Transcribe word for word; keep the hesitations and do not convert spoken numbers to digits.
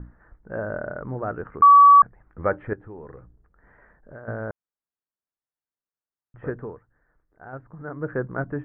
مورخ رو کردیم. و چطور؟ چطور؟ عرض کنم به خدمت